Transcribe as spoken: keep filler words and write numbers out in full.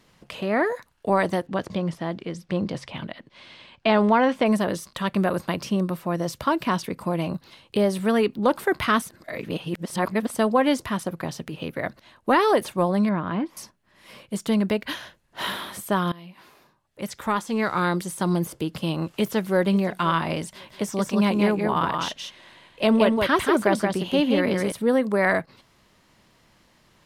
care or that what's being said is being discounted. And one of the things I was talking about with my team before this podcast recording is really look for passive behavior. So what is passive-aggressive behavior? Well, it's rolling your eyes. It's doing a big sigh. It's crossing your arms as someone's speaking. It's averting your eyes. It's looking, it's looking at, your, at your watch. watch. And what, and what passive-aggressive behavior, behavior is, is really where